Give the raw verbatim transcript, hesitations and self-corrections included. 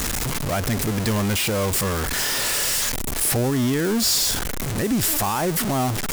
I think we've been doing this show for four years, maybe five. Well,